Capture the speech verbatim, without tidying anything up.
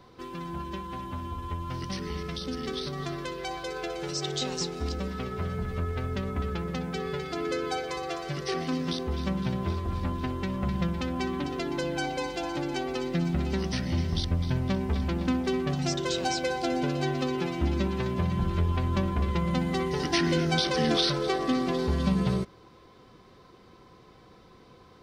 The dreams fierce. Mister Cheswick. The dreams. The dreams. Mister Cheswick. The dreams fierce.